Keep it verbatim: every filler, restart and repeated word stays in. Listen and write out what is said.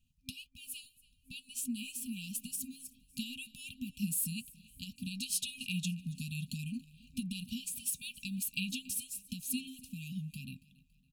تۄہہِ پَزیو پنٛنِس نٔیِس ریاستس منٛز کاروبار پتہس سۭتۍ اکھ رجسٹرڈ ایجنٹ مقرر کرُن تہٕ درخاستس پٮ۪ٹھ أمِس ایجنٹ سٕنٛز تفصیلات فراہم کرٕنۍ۔